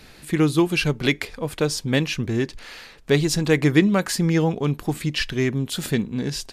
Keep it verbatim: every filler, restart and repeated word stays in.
philosophischer Blick auf das Menschenbild, welches hinter Gewinnmaximierung und Profitstreben zu finden ist.